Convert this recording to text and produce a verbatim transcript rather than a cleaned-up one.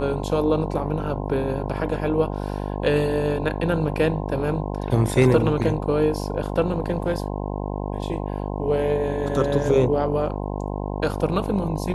ان شاء الله نطلع منها ب- بحاجة حلوة. آه، نقينا المكان تمام، كان فين اخترنا مكان المكان؟ كويس، اخترنا مكان كويس. ماشي و... اخترته فين؟ و... و... اخترناه في المهندسين.